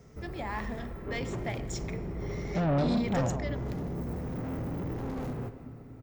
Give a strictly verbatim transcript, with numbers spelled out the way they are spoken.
gambiarra da estética. Ah, e tô esperando